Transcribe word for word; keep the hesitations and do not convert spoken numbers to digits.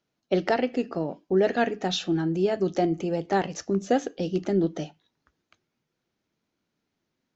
Elkarrekiko ulergarritasun handia duten tibetar hizkuntzez egiten dute.